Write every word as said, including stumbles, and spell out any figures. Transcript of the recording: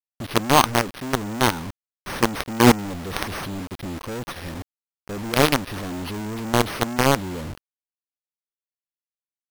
He could not help feeling now, since the meaning of this deceit became clear to him, that the element of energy was a most unworthy one.